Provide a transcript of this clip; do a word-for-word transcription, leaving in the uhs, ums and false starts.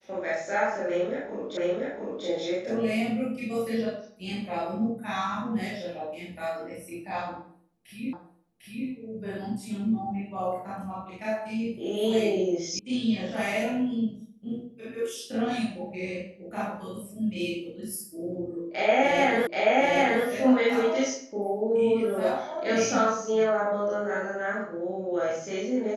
Conversar, você lembra como, lembra como tinha dito? Eu lembro que você já tinha entrado no carro, né? Já, já tinha entrado nesse carro que, que o Uber não tinha um nome igual que estava no aplicativo. Isso. Foi, tinha, já era um, um meio estranho, porque o carro todo fumê, todo escuro. É, é, um fumê muito escuro. Exatamente. Eu sozinha lá abandonada na rua, às seis e meia